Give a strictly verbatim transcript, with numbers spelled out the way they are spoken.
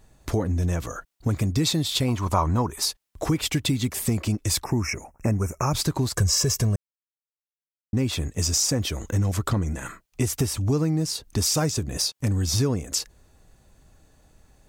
important than ever. When conditions change without notice, quick strategic thinking is crucial, and with obstacles consistently, nation is essential in overcoming them. It's this willingness, decisiveness, and resilience